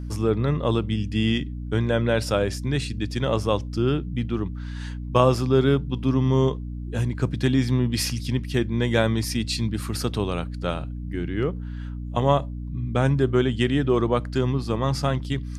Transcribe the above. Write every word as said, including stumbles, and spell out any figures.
bazılarının alabildiği önlemler sayesinde şiddetini azalttığı bir durum. Bazıları bu durumu yani kapitalizmin bir silkinip kendine gelmesi için bir fırsat olarak da görüyor. Ama ben de böyle geriye doğru baktığımız zaman sanki